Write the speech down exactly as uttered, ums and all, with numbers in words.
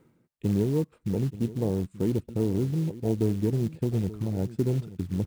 In Europe, many people are afraid of terrorism, although getting killed in a car accident is much